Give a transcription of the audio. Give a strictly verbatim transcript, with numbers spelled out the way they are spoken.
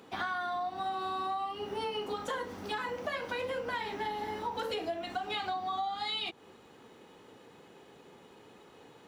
เอามึงกูจัดงานแต่งไปถึงไหนแล้วกูเสียเงินไปตั้งเยอะนะเว้ย